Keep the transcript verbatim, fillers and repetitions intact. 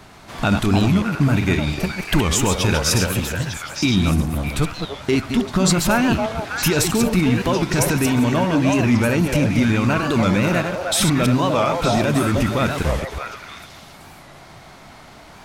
Antonino, Margherita, tua suocera Serafina, il nonno Vito. E tu cosa fai? Ti ascolti il podcast dei monologhi irriverenti di Leonardo Mamera sulla nuova app di Radio ventiquattro.